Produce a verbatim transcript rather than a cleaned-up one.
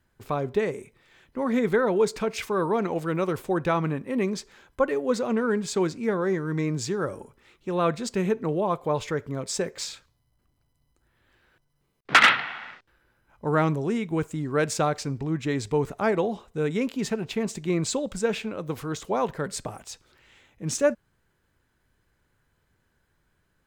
five day. Jorge Vera was touched for a run over another four dominant innings, but it was unearned, so his E R A remained zero. He allowed just a hit and a walk while striking out six. Around the league, with the Red Sox and Blue Jays both idle, the Yankees had a chance to gain sole possession of the first wildcard spot. Instead,